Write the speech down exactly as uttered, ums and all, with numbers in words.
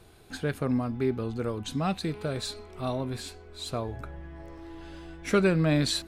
Reformātu Bībeles draudzes mācītājs Alvis Sauga. Šodien mēs